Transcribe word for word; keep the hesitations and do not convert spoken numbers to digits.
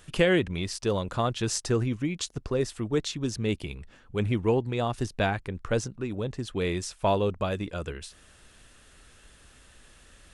He carried me, still unconscious, till he reached the place for which he was making, when he rolled me off his back and presently went his ways, followed by the others.